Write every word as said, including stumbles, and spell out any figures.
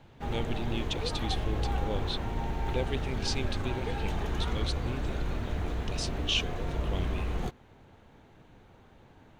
Nobody knew just whose fault it was, but everything seemed to be lacking what was most needed in that desolate shore of the Crimea.